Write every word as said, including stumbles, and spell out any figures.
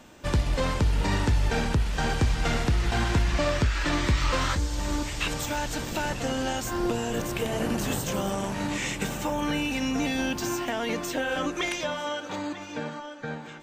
To fight the lust, but it's getting too strong. If only you knew just how you turn me on.